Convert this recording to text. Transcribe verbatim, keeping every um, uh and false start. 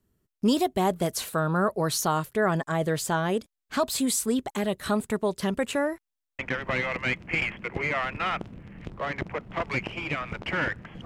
Need a bed that's firmer or softer on either side? Helps you sleep at a comfortable temperature? I think everybody ought to make peace, but we are not going to put public heat on the Turks.